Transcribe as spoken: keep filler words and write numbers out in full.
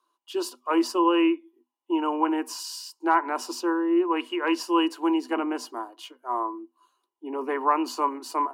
just isolate, you know, when it's not necessary. Like, he isolates when he's got a mismatch. Um, you know, they run some some